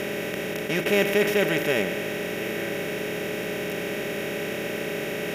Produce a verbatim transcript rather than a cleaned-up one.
You can't fix everything.